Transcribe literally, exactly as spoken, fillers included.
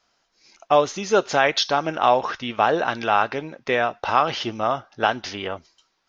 Aus dieser Zeit stammen auch die Wallanlagen der Parchimer Landwehr.